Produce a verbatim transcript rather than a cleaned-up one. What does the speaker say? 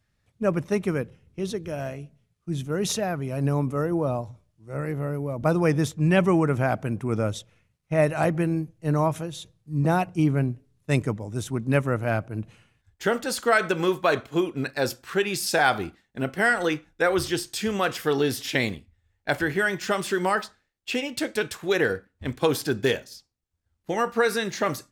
No, but think of it. Here's a guy who's very savvy. I know him very well, very, very well. By the way, this never would have happened with us had I been in office. Not even thinkable. This would never have happened. Trump described the move by Putin as pretty savvy, and apparently that was just too much for Liz Cheney. After hearing Trump's remarks, Cheney took to Twitter and posted this. Former President Trump's